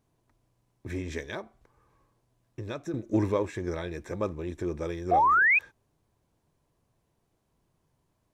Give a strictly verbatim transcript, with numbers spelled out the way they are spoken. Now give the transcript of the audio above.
więzienia i na tym urwał się generalnie temat, bo nikt tego dalej nie drążył.